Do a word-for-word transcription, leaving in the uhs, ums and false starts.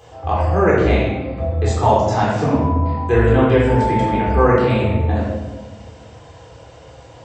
A hurricane is called a typhoon. There is no difference between a hurricane and a